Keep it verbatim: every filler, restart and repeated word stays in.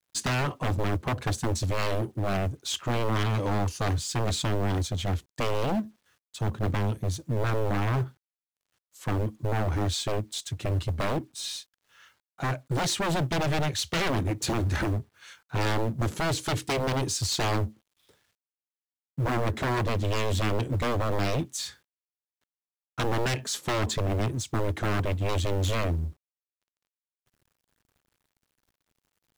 Start of my podcast interview with screenwriter, author, singer-songwriter Jeff Dean, talking about his memoir, From Mohair Suits to Kinky Boots. Uh, this was a bit of an experiment, it turned out. Um, the first fifteen minutes or so were recorded using Google Meet, and the next forty minutes were recorded using Zoom.